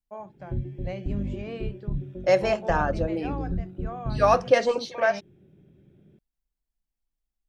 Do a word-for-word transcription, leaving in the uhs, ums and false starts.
Porta, né, de um jeito, É ou ou até verdade, melhor ou amigo. até pior, a Pior do gente que a não se gente imagi surpreende.